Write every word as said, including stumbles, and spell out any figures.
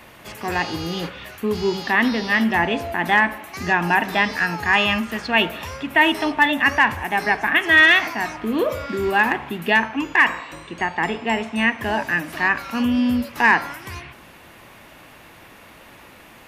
Sekolah ini. Hubungkan dengan garis pada gambar dan angka yang sesuai. Kita hitung paling atas. Ada berapa anak? Satu, dua, tiga, empat. Kita tarik garisnya ke angka empat.